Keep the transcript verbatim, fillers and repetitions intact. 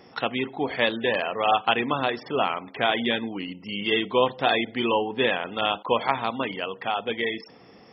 khabiir ku xeel dheer arrimaha islaamka ayaan weydiiyay goorta ay bilowdeen kooxaha mayalka adag